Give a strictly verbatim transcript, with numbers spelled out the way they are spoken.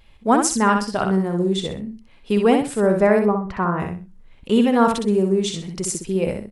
Once mounted on an illusion, he went for a very long time, even after the illusion had disappeared.